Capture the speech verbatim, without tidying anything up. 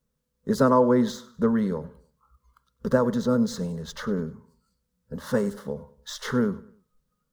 is not always the real, but that which is unseen is true, and faithful is true.